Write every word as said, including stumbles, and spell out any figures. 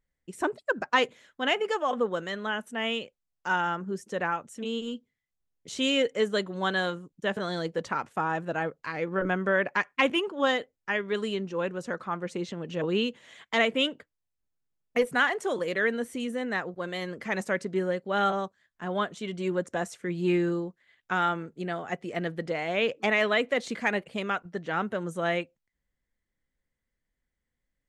Something about I when I think of all the women last night um who stood out to me, she is like one of definitely like the top five that I I remembered. I, I think what I really enjoyed was her conversation with Joey. And I think it's not until later in the season that women kind of start to be like, well, I want you to do what's best for you, um, you know, at the end of the day. And I like that she kind of came out the jump and was like,